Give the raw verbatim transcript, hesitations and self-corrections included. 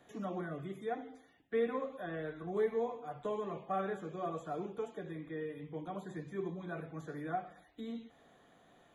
Es una buena noticia, pero eh, ruego a todos los padres, sobre todo a los adultos, que, que impongamos el sentido común y la responsabilidad y